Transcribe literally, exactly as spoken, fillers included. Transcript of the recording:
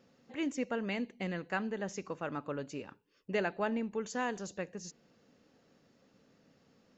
principalment en el camp de la psicofarmacologia, de la qual n'impulsà els aspectes